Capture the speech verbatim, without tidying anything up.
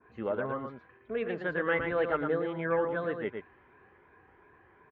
two other ones. Somebody even said there might be like a million-year-old jellyfish.